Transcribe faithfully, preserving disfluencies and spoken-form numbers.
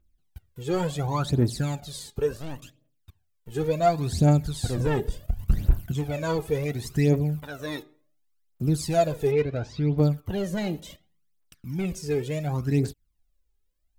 Jorge Rocha dos Santos, presente. Juvenal dos Santos, presente. Juvenal Ferreira Estevam, presente. Luciana Ferreira da Silva, presente. Mirtes Eugênia Rodrigues,